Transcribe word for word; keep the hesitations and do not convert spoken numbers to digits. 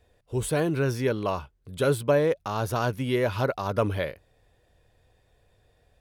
حسینؓ جذبۂ آزادئ ہر آدم ہے۔